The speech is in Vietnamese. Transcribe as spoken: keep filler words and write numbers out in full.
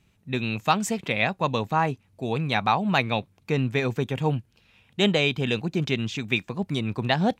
Đừng phán xét trẻ qua bờ vai của nhà báo Mai Ngọc, kênh vê o vê Giao thông. Đến đây, thời lượng của chương trình Sự Việc và Góc Nhìn cũng đã hết.